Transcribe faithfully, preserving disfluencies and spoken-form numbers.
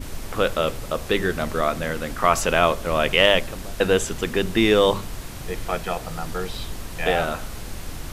put a, a bigger number on there, then cross it out. They're like, yeah, come buy this, it's a good deal. They fudge all the numbers. Yeah. yeah.